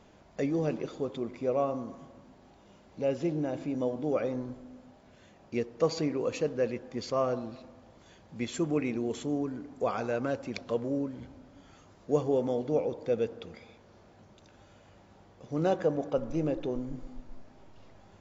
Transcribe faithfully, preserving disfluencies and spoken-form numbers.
أيها الإخوة الكرام، لا زلنا في موضوع يتصل أشد الاتصال بسبل الوصول وعلامات القبول، وهو موضوع التبتل. هناك مقدمة